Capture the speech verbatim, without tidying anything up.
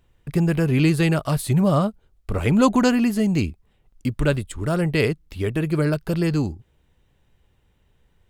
కిందట రిలీజైన ఆ సినిమా ప్రైమ్లో కూడా రిలీజైంది! ఇప్పుడది చూడాలంటే థియేటర్కి వెళ్లక్కర్లేదు.